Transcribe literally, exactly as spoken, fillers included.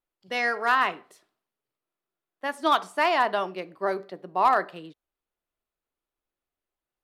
They're right. That's not to say I don't get groped at the bar occasionally.